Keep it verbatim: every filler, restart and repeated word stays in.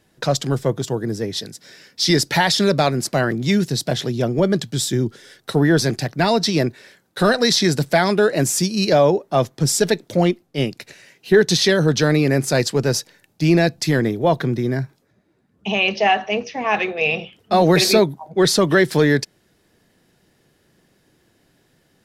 customer-focused organizations. She is passionate about inspiring youth, especially young women, to pursue careers in technology. And currently, she is the founder and C E O of Pacific Point, Incorporated. Here to share her journey and insights with us, Dina Tierney. Welcome, Dina. Hey, Jeff. Thanks for having me. Oh, we're so we're so grateful you're. T-